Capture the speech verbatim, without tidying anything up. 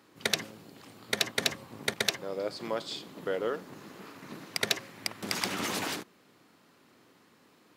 Now that's much better.